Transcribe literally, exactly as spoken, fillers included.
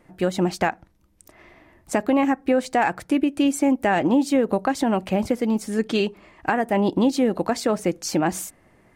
発表しました。昨年発表したアクティビティセンターにじゅうごカ所の建設に続き、新たににじゅうごカ所を設置します。